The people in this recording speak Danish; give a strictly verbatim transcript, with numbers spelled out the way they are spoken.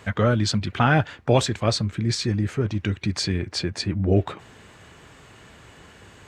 at gøre, ligesom de plejer, bortset fra, som Felice siger lige før, de er dygtige til, til, til woke.